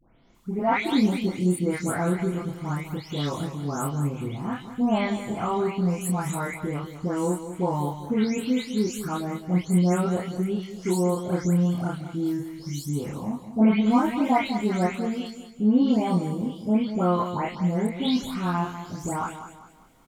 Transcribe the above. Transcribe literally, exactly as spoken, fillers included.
Because it actually makes it easier for other people to find the show as well when they do that. And it always makes my heart feel so full to read your sweet comments and to know that these tools are bringing of use to you. And if you want to contact me directly, email me info at nourishingpath dot com.